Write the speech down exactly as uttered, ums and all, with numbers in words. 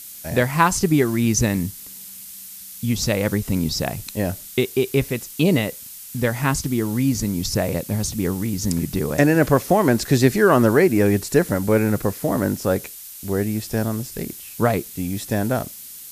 Right. There has to be a reason you say everything you say. Yeah. I, I, if it's in it, there has to be a reason you say it. There has to be a reason you do it. And in a performance, because if you're on the radio, it's different. But in a performance, like, where do you stand on the stage? Right. Do you stand up?